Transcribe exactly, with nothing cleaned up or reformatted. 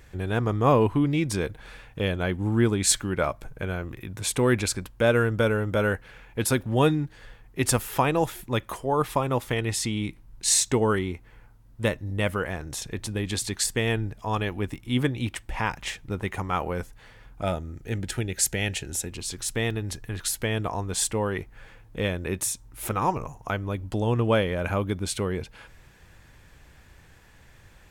In an M M O, who needs it? And I really screwed up. And I'm the story just gets better and better and better. It's like one, it's a final, like core Final Fantasy story that never ends. It's they just expand on it with even each patch that they come out with. Um, in between expansions, they just expand and expand on the story, and it's phenomenal. I'm like blown away at how good the story is.